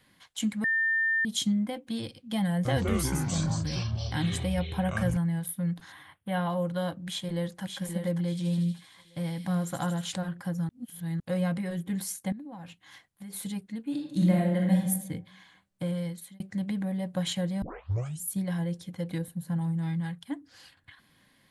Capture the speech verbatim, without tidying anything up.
Çünkü böyle içinde bir genelde ödül sistemi oluyor. Yani işte ya para kazanıyorsun ya orada bir şeyleri takas edebileceğin e, bazı araçlar kazanıyorsun. Ö- Ya bir ödül sistemi var ve sürekli bir ilerleme hissi. E, sürekli bir böyle başarıya hissiyle hareket ediyorsun sen oyun oynarken.